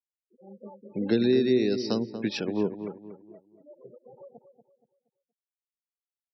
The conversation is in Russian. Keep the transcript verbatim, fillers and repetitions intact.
Галерея, Санкт-Петербург.